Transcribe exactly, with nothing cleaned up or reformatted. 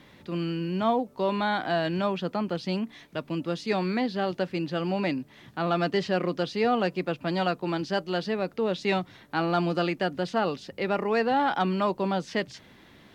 un nou coma nou setanta-cinc, la puntuació més alta fins al moment. En la mateixa rotació, l'equip espanyol ha començat la seva actuació en la modalitat de salts. Eva Rueda, amb nou coma set.